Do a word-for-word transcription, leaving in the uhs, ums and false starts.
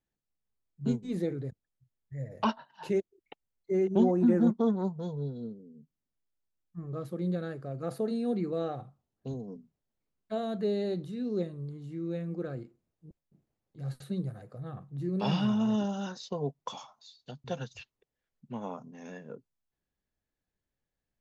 ディうん。ーゼルで、ね、あ、軽うん、うん、うん、油を入れる、うん、うん、うん。うん、ガソリンじゃないか、ガソリンよりは、うん。あでじゅうえん、にじゅうえんぐらい安いんじゃないかな。じゅうねんまえのやつ。ああ、そうか。だったらちょっと、まあね、